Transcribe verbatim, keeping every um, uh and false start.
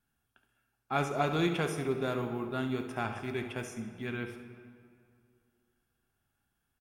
از ادای کسی رو درآوردن یا تحقیر کسی گرفت.